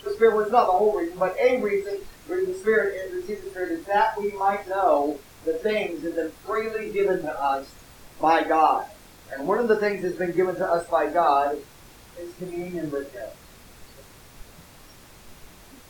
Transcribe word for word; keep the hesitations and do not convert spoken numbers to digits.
the Spirit was not the whole reason, but a reason for the Spirit is receive the Spirit is that we might know the things that have been freely given to us by God. And one of the things that's been given to us by God is communion with Him.